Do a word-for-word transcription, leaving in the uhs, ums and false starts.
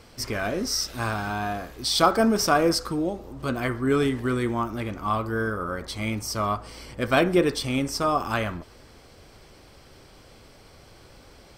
Guys, uh, Shotgun Messiah is cool, but I really, really want like an auger or a chainsaw. If I can get a chainsaw, I am